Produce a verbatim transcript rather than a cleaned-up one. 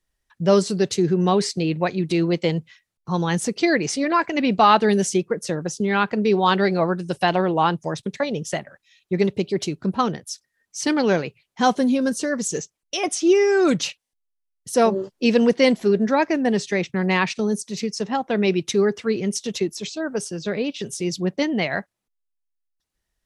Those are the two who most need what you do within Homeland Security. So you're not going to be bothering the Secret Service, and you're not going to be wandering over to the Federal Law Enforcement Training Center. You're going to pick your two components. Similarly, Health and Human Services, it's huge. So mm-hmm. even within Food and Drug Administration or National Institutes of Health, there may be two or three institutes or services or agencies within there.